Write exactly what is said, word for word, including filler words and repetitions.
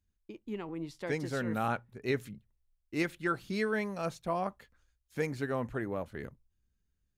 you know, when you start things to are not, if if you're hearing us talk, things are going pretty well for you.